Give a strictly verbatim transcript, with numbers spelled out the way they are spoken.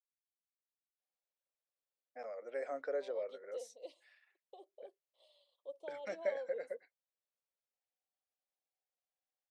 Ne vardı? Reyhan Karaca O vardı gitti. biraz. O tarihi aldı.